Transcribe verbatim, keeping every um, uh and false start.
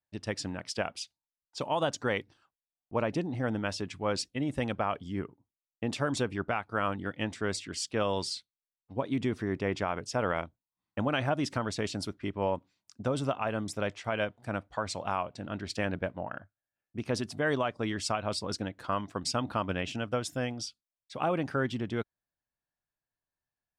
to take some next steps. So all that's great. What I didn't hear in the message was anything about you in terms of your background, your interests, your skills, what you do for your day job, et cetera. And when I have these conversations with people, those are the items that I try to kind of parcel out and understand a bit more, because it's very likely your side hustle is going to come from some combination of those things. So I would encourage you to do a